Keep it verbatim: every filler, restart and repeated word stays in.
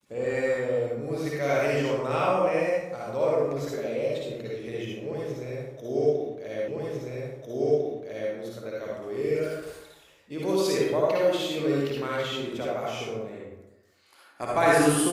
É, música regional, né? Adoro música étnica de regiões, né? Coco, é, né? Coco, é música da capoeira. E você, qual que é o estilo aí que mais te, te apaixona aí? Rapaz, eu sou